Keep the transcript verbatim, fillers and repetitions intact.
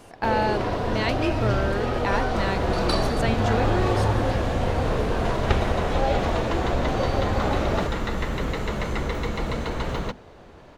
Uh, Maggie Bird at Maggie says I enjoy her.